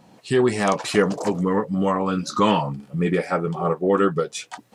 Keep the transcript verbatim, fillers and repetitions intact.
Here we have Pierre Morland's Gong. Maybe I have them out of order, but